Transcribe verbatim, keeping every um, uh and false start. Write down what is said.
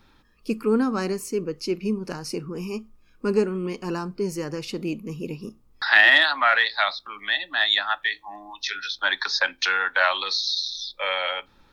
कि corona virus से बच्चे भी मुतासिर हुए हैं, मगर उनमें अलामतें ज़्यादा शदीद नहीं रही हैं। हमारे हॉस्पिटल में, मैं यहाँ पे हूँ चिल्ड्रंस मेडिकल सेंटर डैलस